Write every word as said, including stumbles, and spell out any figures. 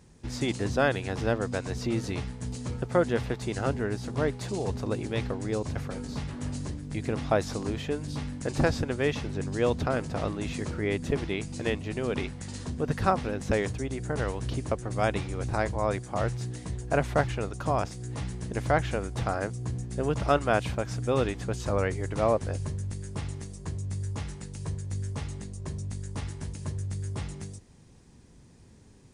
See, designing has never been this easy. The Project fifteen hundred is the right tool to let you make a real difference. You can apply solutions and test innovations in real time to unleash your creativity and ingenuity with the confidence that your three D printer will keep up providing you with high quality parts at a fraction of the cost, in a fraction of the time, and with unmatched flexibility to accelerate your development.